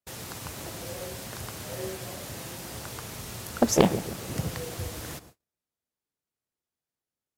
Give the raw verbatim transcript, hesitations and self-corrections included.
Oopsie.